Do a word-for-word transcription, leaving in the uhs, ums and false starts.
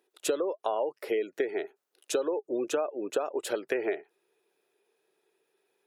چلو آؤ کھیلتے ہیں، چلو اونچا اونچا اچھلتے ہیں۔